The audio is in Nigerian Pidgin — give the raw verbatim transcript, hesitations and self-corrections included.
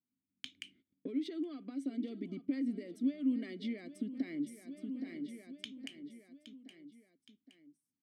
Olusegun Obasanjo be the president wey rule Nigeria two times. two times. two times.